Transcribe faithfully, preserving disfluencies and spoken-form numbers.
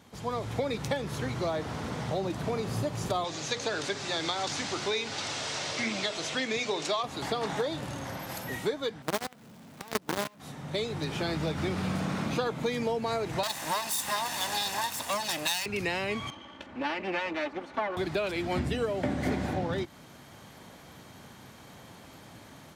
This one out twenty ten Street Glide, only twenty-six thousand six hundred fifty-nine miles, super clean. Got the Screaming Eagle exhaust, it sounds great. Vivid brass, high gloss paint that shines like new. Sharp, clean, low mileage box. Run strong, I mean, that's only ninety-nine. ninety-nine, guys. Give us a call. We'll get it done. eight one zero, six four eight.